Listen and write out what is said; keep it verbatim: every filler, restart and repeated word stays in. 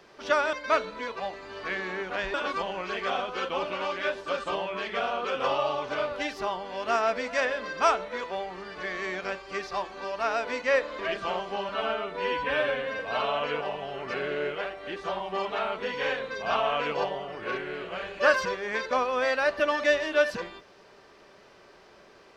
Chemin Luron, ce sont les gars de Donge, ce sont les gars de Donge qui s'en vont naviguer, Maluron, lurette qui s'en vont naviguer, qui s'en vont naviguer, Maluron, lurette qui s'en vont naviguer, Maluron, lurette. De ces goélettes longues et de ces